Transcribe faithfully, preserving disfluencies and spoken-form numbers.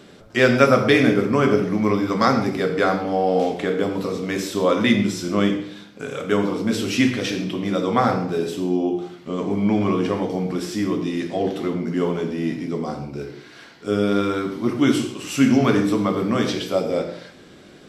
È andata bene per noi per il numero di domande che abbiamo, che abbiamo trasmesso all'I N P S. Noi eh, abbiamo trasmesso circa centomila domande su eh, un numero, diciamo, complessivo di oltre un milione di, di domande. Eh, per cui su, sui numeri, insomma, per noi c'è stata